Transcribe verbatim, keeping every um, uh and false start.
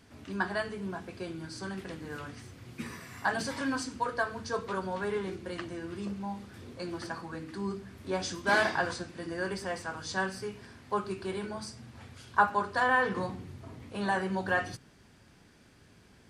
ni más grandes ni más pequeños, son emprendedores. A nosotros nos importa mucho promover el emprendedurismo en nuestra juventud y ayudar a los emprendedores a desarrollarse, porque queremos aportar algo en la democratización